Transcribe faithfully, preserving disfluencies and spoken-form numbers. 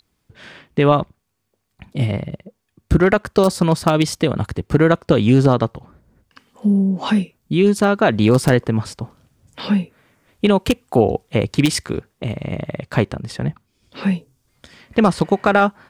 では、えー、プロダクトはそのサービスではなくて、プロダクトはユーザーだと。おー、はい。ユーザーが利用されてますと。はい。いうのを結構、えー、厳しく、えー、書いたんですよね。はい。で、まあそこから、